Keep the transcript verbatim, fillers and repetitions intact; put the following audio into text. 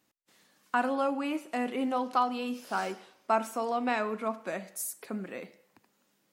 Arlywydd yr Unol Daleithiau Bartholomew Roberts, Cymru.